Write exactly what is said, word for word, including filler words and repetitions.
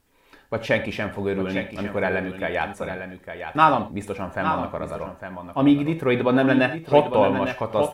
Vagy senki sem fog örülni, senki amikor ellenük kell játszani. Nálam biztosan fenn vannak a radaron. Amíg Detroitban nem lenne hatalmas katasztrófa,